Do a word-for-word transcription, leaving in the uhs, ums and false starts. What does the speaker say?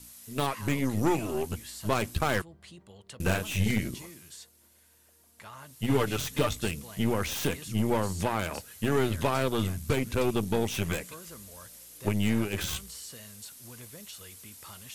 not be ruled by tyrants. That's you. You are disgusting. You are sick. You are vile. You're as vile as Beto the Bolshevik. When you ex-